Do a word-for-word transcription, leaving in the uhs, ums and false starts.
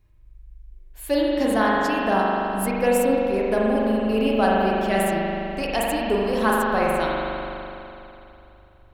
Film ਖਜ਼ਾਨਚੀ ਦਾ ਜ਼ਿਕਰ ਸੁਣ ਕੇ ਦਮੂ ਨੇ ਮੇਰੇ ਵੱਲ ਵੇਖਿਆ ਸੀ, ਤੇ ਅਸੀਂ ਦੋਵੇਂ ਹੱਸ ਪਏ ਸਾਂ.